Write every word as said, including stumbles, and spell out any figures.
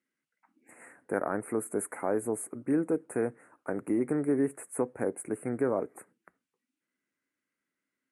Der Einfluss des Kaisers bildete ein Gegengewicht zur päpstlichen Gewalt.